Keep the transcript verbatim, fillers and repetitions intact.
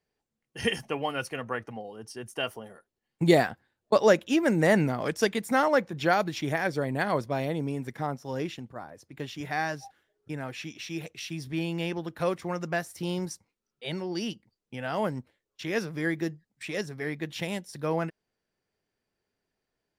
the one that's going to break the mold. It's it's definitely her. Yeah. But like, even then though, it's like, it's not like the job that she has right now is by any means a consolation prize, because she has, you know, she, she, she's being able to coach one of the best teams in the league, you know, and she has a very good, she has a very good chance to go in